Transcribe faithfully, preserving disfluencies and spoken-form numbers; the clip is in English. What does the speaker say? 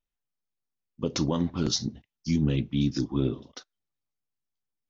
But to one person you may be the world.